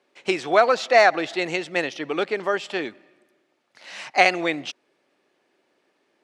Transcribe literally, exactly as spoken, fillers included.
He's well established in his ministry. But look in verse two. And when